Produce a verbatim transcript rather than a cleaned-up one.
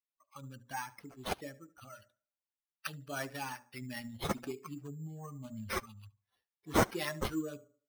on the back of his debit card. And by that, they managed to get even more money from him. The scammer